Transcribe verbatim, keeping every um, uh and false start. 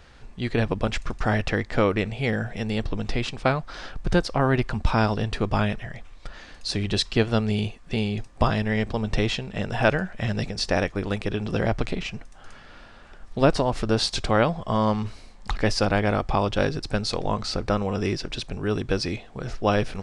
You could have a bunch of proprietary code in here in the implementation file, but that's already compiled into a binary. So you just give them the, the binary implementation and the header, and they can statically link it into their application. Well, that's all for this tutorial. Um, like I said, I gotta apologize. It's been so long since I've done one of these. I've just been really busy with life and